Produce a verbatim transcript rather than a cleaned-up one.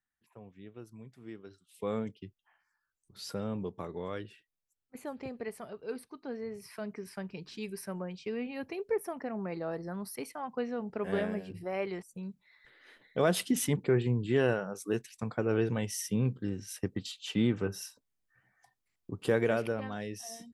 Estão vivas, muito vivas. O funk, o samba, o pagode. Mas você não tem impressão? Eu, eu escuto às vezes funk, funk antigo, samba antigo, e eu tenho a impressão que eram melhores. Eu não sei se é uma coisa, um problema de É, velho, assim. eu acho que sim, porque hoje em dia as letras estão cada vez mais simples, repetitivas. O que Acho que agrada é, mais